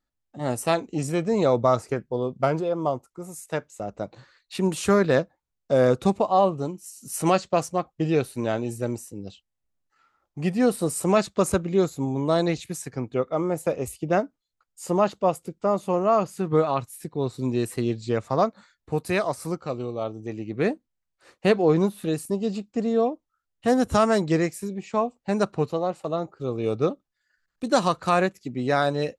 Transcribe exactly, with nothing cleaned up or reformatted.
He, sen izledin ya o basketbolu. Bence en mantıklısı step zaten. Şimdi şöyle e, topu aldın. s- Smaç basmak biliyorsun yani izlemişsindir. Gidiyorsun smaç basabiliyorsun. Bunlarla hiçbir sıkıntı yok. Ama mesela eskiden smaç bastıktan sonra sırf böyle artistik olsun diye seyirciye falan potaya asılı kalıyorlardı deli gibi. Hem oyunun süresini geciktiriyor. Hem de tamamen gereksiz bir şov. Hem de potalar falan kırılıyordu. Bir de hakaret gibi yani